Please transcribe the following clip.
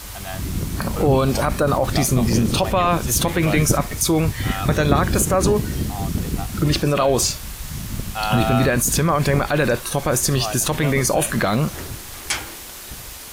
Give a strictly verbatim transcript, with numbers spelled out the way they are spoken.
Und habe dann auch diesen, diesen Topper, das Topping-Dings abgezogen. Und dann lag das da so und ich bin raus. Und ich bin wieder ins Zimmer und denke mir, Alter, der Topper ist ziemlich, das Topping-Ding ist aufgegangen.